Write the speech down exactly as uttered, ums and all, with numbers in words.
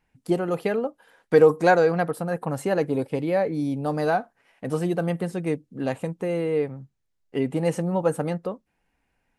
quiero elogiarlo, pero claro, es una persona desconocida la que elogiaría y no me da. Entonces yo también pienso que la gente eh, tiene ese mismo pensamiento